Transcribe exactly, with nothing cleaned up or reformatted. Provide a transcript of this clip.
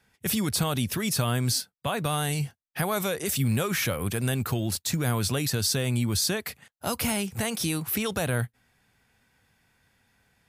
If you were tardy three times, bye-bye. However, if you no-showed and then called two hours later saying you were sick, okay, thank you, feel better.